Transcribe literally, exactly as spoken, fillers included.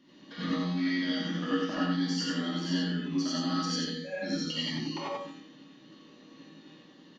Um, we have our Prime Minister, Alexander Butamante, visiting.